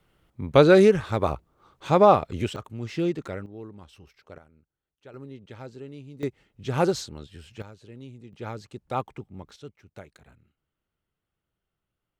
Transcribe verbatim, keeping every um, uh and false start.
بظٲہِر ہوا، ہوا یُس اکھ مُشٲہِدٕ کَرن وول محسوٗس چھُ کران چلوٕنہِ جہاز رٲنی ہِنٛدِ جہازس منٛز یُس جہاز رٲنی ہِنٛدِ جہاز کہِ طاقتُک مقصد چھُ طے کران۔